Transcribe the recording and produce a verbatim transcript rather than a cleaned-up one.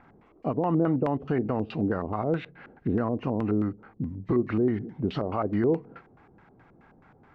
Avant même d'entrer dans son garage, j'ai entendu beugler de sa radio.